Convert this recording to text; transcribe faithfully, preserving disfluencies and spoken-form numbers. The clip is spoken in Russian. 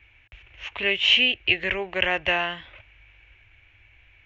включи игру города